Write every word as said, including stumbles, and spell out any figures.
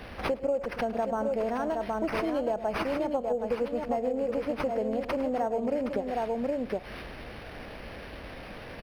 Ты против Центробанка Ирана усилили опасения по поводу возникновения дефицита нефти на мировом рынке.